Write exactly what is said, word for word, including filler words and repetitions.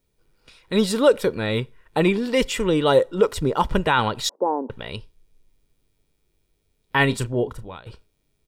And he just looked at me, and he literally, like, looked me up and down, like, scanned me. And he just walked away.